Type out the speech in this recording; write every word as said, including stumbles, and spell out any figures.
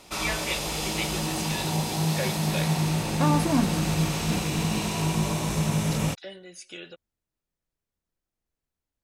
にひゃくえんをつけていくんですけれども、いっかいいっかい。ああ、そうなんですか。なんですけれども